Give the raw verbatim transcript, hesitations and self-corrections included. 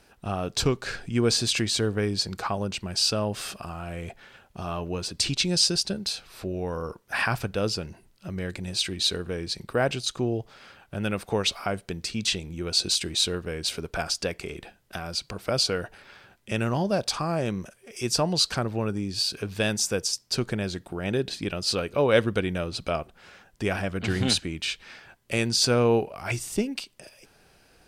uh, took U S history surveys in college myself. I uh, was a teaching assistant for half a dozen American history surveys in graduate school. And then, of course, I've been teaching U S history surveys for the past decade as a professor. And in all that time, it's almost kind of one of these events that's taken as a granted. You know, it's like, oh, everybody knows about the I Have a Dream mm-hmm. speech. And so I think